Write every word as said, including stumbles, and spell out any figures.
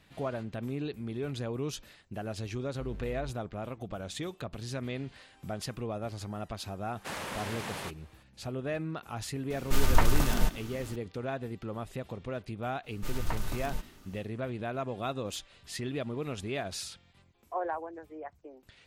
quaranta mil milions d'euros de les ajudes europees del Pla de Recuperació, que precisament van ser aprovades la setmana passada per l'Ecofin. Saludem a Sílvia Rubio de Molina. Ella és directora de Diplomacia Corporativa e Inteligencia de Riva Vidal Abogados. Silvia, muy buenos días. Hola, buenos días. Sí.